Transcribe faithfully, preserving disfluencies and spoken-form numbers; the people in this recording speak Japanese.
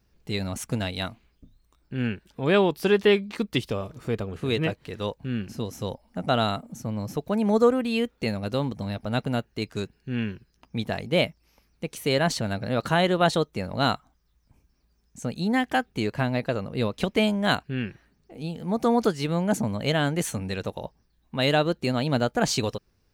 っていうのは少ないやん。うん、親を連れていくって人は増えたかもしれないね。増えたけど、うん、そうそうだからそのそこに戻る理由っていうのがどんどんやっぱなくなっていくみたいで、で帰省ラッシュがなくなる、要は帰る場所っていうのがその田舎っていう考え方の要は拠点がもともと自分がその選んで住んでるとこ、まあ、選ぶっていうのは今だったら仕事